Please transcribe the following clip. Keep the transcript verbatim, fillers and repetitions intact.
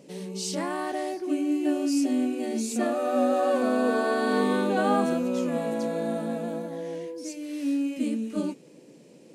Shattered windows in the sound of trust.